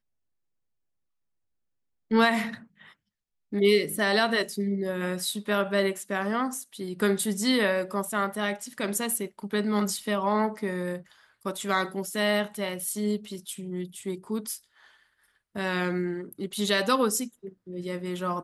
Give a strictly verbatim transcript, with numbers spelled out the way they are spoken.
Ouais, mais ça a l'air d'être une euh, super belle expérience. Puis comme tu dis, euh, quand c'est interactif comme ça, c'est complètement différent que quand tu vas à un concert, t'es assis, puis tu, tu écoutes. Euh, et puis j'adore aussi qu'il y avait genre